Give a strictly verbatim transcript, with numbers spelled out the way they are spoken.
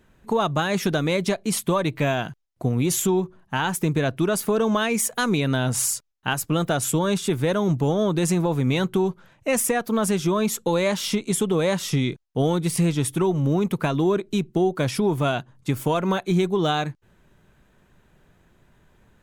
abaixo da média histórica. Com isso, as temperaturas foram mais amenas. As plantações tiveram um bom desenvolvimento, exceto nas regiões oeste e sudoeste, onde se registrou muito calor e pouca chuva, de forma irregular.